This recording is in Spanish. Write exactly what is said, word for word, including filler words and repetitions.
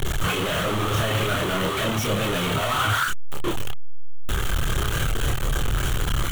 que ya todo el mundo sabe que Latinoamérica siempre la lleva baja.